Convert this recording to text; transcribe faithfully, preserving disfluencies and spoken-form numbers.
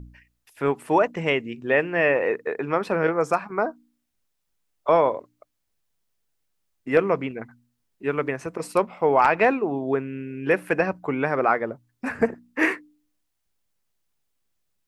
في, في وقت هادي، لان الممشى لما بيبقى زحمه. اه، يلا بينا. يلا بينا ستة الصبح وعجل، ونلف دهب كلها بالعجله.